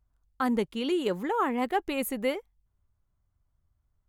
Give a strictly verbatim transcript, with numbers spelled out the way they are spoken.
அந்த கிளி எவ்ளோ அழகா பேசுது.